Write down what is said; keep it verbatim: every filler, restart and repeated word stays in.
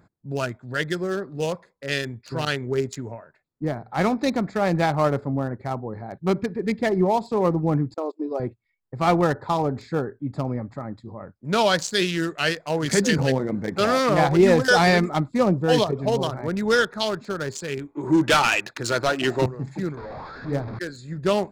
like regular look and trying way too hard. Yeah, I don't think I'm trying that hard if I'm wearing a cowboy hat. But Big Cat, you also are the one who tells me, like, if I wear a collared shirt, you tell me I'm trying too hard. No, I say you're. I always pigeonholing like, him, Big Cat. No, no, no. Yeah, he is. Wear, I am. I'm feeling very. Hold on, hold on. When you wear a collared shirt, I say who died because I thought you were going to a funeral. Yeah. Because you don't